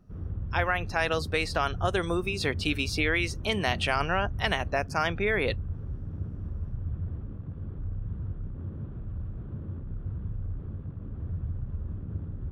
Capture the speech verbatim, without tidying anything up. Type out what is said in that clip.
I rank titles based on other movies or T V series in that genre and at that time period.